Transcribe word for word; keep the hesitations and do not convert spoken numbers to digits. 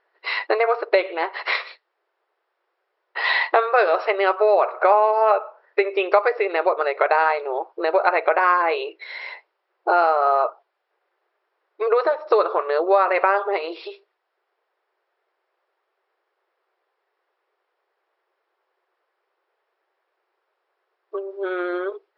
นั่นเรียกว่าสเต็กนะแฮมเบอร์เกอร์ใช้เนื้อบดก็จริงๆก็ไปซื้อเนื้อบดมาเลยก็ได้เนาะเนื้อบดอะไรก็ได้เอ่อไม่รู้จักส่วนของเนื้อวัวอะไรบ้างไหมอือหือ